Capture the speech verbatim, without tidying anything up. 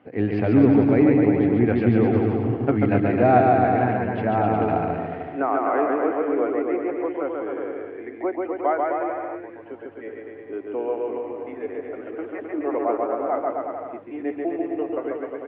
El saludo cocaína como si hubiera sido una bilateral, una gran charla. No, no, es digo, hay cosas, el encuentro padre, de todos los líderes, no lo va a pasar, si tiene puntos,